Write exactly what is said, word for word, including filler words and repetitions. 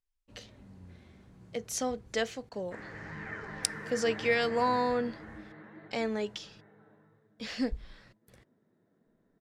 It's so difficult. Cause like you're alone and like